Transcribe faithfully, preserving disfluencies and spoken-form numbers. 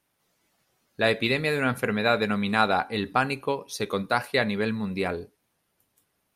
La epidemia de una enfermedad denominada el pánico se contagia a nivel mundial.